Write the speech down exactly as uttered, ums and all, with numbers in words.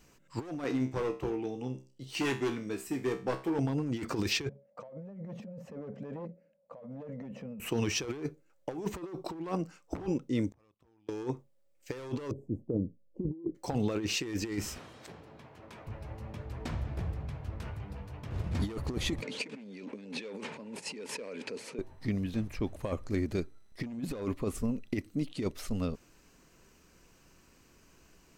Roma İmparatorluğu'nun ikiye bölünmesi ve Batı Roma'nın yıkılışı, kavimler göçünün sebepleri, kavimler göçünün sonuçları, Avrupa'da kurulan Hun İmparatorluğu, feodal sistem gibi konuları işleyeceğiz. Yaklaşık iki bin yıl önce Avrupa'nın siyasi haritası günümüzden çok farklıydı. Günümüz Avrupa'sının etnik yapısını